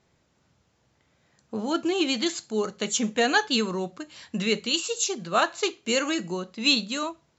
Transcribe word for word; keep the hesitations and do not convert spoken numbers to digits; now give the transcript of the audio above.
водные виды спорта чемпионат европы две тысячи двадцать первый год видео